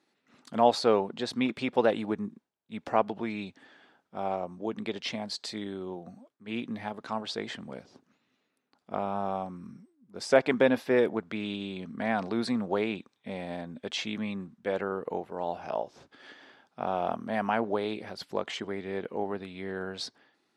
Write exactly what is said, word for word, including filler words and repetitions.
And also just meet people that you wouldn't, you probably um, wouldn't get a chance to meet and have a conversation with. Um, the second benefit would be, man, losing weight and achieving better overall health. Uh, man, my weight has fluctuated over the years,